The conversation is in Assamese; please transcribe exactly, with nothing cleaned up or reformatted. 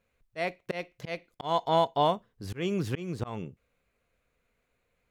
টেক টেক ঠেক অ অ অ ঝ্ৰিং ঝ্ৰিং ঝং